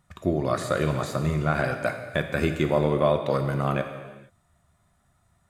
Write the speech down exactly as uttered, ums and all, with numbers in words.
kuuluessa ilmassa niin läheltä, että hiki valui valtoimenaan ja